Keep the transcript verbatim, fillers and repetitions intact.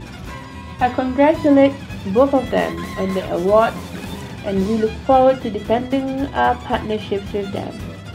I congratulate both of them on the award, and we look forward to defending our partnerships with them.